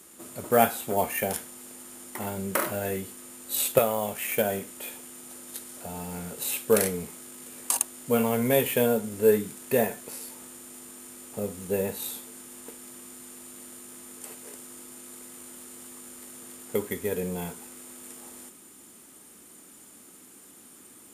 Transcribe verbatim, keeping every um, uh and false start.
a brass washer and a star-shaped uh, spring. When I measure the depth of this, hope you're getting that.